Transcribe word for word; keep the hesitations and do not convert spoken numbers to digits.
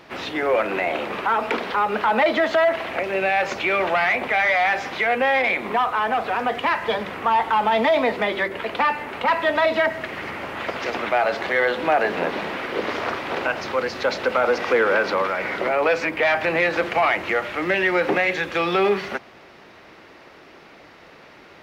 What's your name? Um, um, a major, sir? I didn't ask your rank. I asked your name. No, uh, no, sir. I'm a captain. My uh, my name is Major. Cap Captain Major? It's just about as clear as mud, isn't it? That's what it's just about as clear as, all right. Well, listen, Captain, here's the point. You're familiar with Major Duluth?